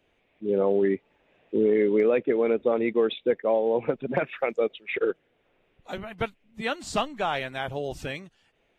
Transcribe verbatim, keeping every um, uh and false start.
you know, we we we like it when it's on Igor's stick all along the net front. That's for sure. I, but the unsung guy in that whole thing